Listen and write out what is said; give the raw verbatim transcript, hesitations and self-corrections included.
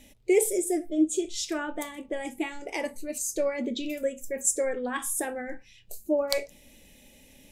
This is a vintage straw bag that I found at a thrift store, the Junior League thrift store last summer for